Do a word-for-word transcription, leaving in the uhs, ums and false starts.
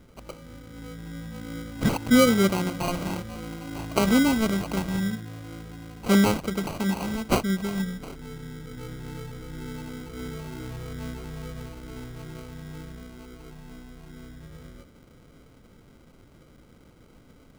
Hier wird eine Weisheit. Erinnere dich daran, wonach du dich von Herzen sehnst.